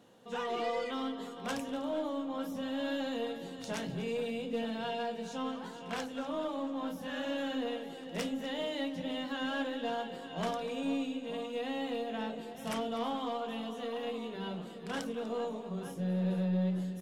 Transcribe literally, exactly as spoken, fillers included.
جانان مظلوم حسین شهید ارشان مظلوم حسین ای ذکر هر لب آیینه رب سالار زینب مظلوم حسین